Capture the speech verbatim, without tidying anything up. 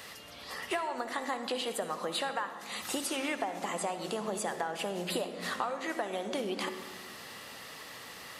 让我们看看这是怎么回事吧。提起日本，大家一定会想到生鱼片，而日本人对于它